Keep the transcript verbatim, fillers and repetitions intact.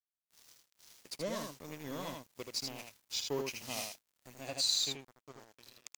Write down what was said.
It's warm, don't get me wrong, but it's not scorching hot. And that's super cool.